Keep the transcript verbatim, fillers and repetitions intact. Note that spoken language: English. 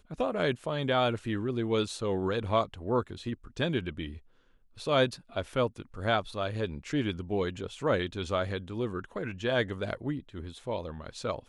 I thought I'd find out if he really was so red-hot to work as he pretended to be. Besides, I felt that perhaps I hadn't treated the boy just right, as I had delivered quite a jag of that wheat to his father myself.